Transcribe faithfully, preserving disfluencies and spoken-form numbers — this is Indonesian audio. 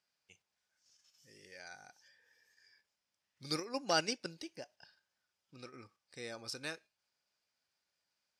Iya. Menurut lu money penting gak? Menurut lu? Kayak maksudnya